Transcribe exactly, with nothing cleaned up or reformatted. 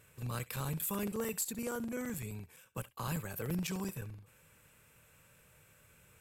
My kind find legs to be unnerving, but I rather enjoy them.